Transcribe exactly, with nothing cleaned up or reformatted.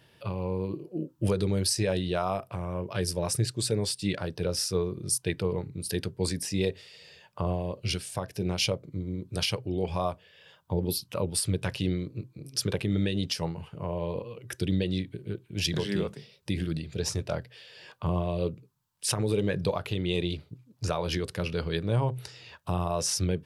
Uh, uvedomujem si aj ja, uh, aj z vlastnej skúsenosti, aj teraz uh, z, tejto, z tejto pozície, uh, že fakt naša, naša úloha, alebo, alebo sme, takým, sme takým meničom, uh, ktorý mení životy, životy tých ľudí, presne tak. Uh, samozrejme, do akej miery záleží od každého jedného a sme